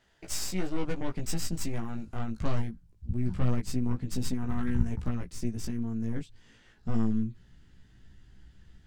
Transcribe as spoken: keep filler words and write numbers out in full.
see a little bit more consistency on, on probably, we would probably like to see more consistency on our end, and they'd probably like to see the same on theirs. Um,